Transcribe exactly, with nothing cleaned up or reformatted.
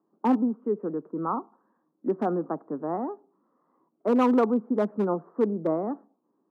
ambitieux sur le climat, le fameux pacte vert. Elle englobe aussi la finance solidaire,